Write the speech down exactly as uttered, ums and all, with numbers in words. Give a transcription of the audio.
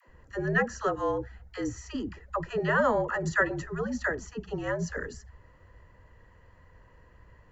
Then the next level is seek. Okay, now I'm starting to really start seeking answers.